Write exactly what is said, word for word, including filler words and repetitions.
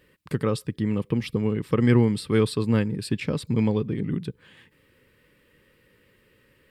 как раз-таки именно в том, что мы формируем свое сознание сейчас, мы молодые люди.